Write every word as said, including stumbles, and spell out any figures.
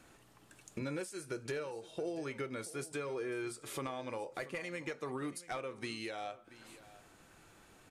And then this is the dill. Holy goodness, this dill is phenomenal. I can't even get the roots out of the uh,